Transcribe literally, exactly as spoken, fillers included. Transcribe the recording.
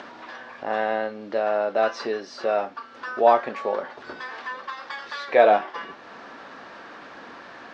and uh, that's his uh, wah controller. Just got a